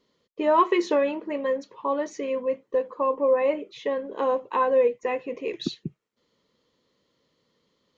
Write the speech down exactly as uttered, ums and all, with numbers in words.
The officer implements policy with the cooperation of other executives.